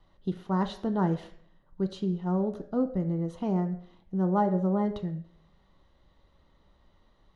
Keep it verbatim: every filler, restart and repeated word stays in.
He flashed the knife, which he held open in his hand, in the light of the lantern.